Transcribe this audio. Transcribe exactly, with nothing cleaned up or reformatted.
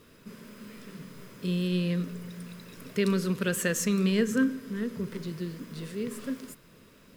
E temos um processo em mesa, né, com pedido de vista.